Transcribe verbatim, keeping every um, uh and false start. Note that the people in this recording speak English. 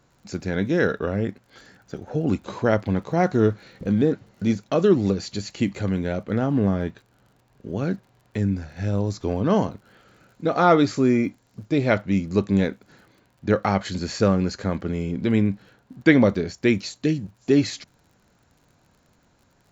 Santana Garrett, right? It's like, holy crap, on a cracker. And then these other lists just keep coming up, and I'm like, what in the hell is going on? Now, obviously, they have to be looking at their options of selling this company. I mean, think about this. They, they, they,